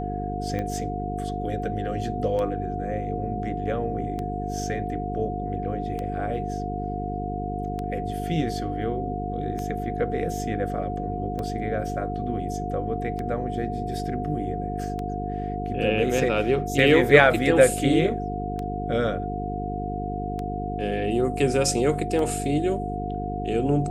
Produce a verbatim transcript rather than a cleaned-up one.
cento e cinquenta milhões de dólares, né? um bilhão e cento e pouco milhões de reais. É difícil, viu? Você fica bem assim, né? Falar, pô, não vou conseguir gastar tudo isso, então vou ter que dar um jeito de distribuir, né? Que também é verdade. Você viver eu, a vida um aqui... Filho, ah. É, e eu quer dizer assim, eu que tenho filho, eu não